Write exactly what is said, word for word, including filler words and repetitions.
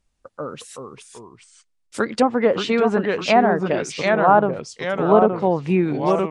Earth. Earth. Earth. For, don't forget, For, she don't was forget, an she anarchist. Was an anarchist. A lot of anarchist. political views.